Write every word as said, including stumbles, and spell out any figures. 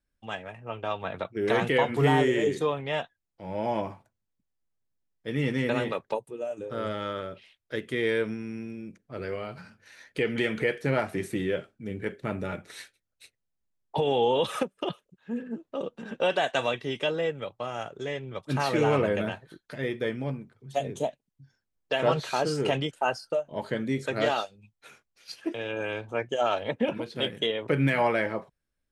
ใหม่ไหมลองเดาใหม่แบบหรือกำลังเกมที่ป๊อปปูล่าเลยช่วงเนี้ยอ๋อไอ้นี่นี่นี่กำลังแบบป๊อปปูล่าเลเอ่อยไอเกมอะไรวะเกมเรียงเพชรใช่ป่ะสีสีอะเรียงเพชรพันดานโอ้โหเออแต่แต่บางทีก็เล่นแบบว่าเล่นแบบมันชื่อฆ่าเวลาว่าอะไรนะเหมือนกันนะไอไดมอนด์ไม่ใช่แค่แค่ Diamond ครัช Crush เชอร์ Candy Crush ป่ะอ๋อแคนดี้ครัช สักอย่างเออสักอย่าง ไม่ ใช่ในเกม เป็นแนวอะไรครับ